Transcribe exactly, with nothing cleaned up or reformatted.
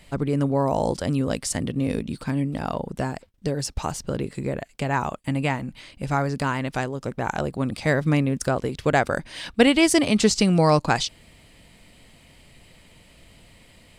celebrity in the world and you like send a nude, you kind of know that there's a possibility it could get get out. And again, if I was a guy and if I looked like that, I like wouldn't care if my nudes got leaked, whatever. But it is an interesting moral question.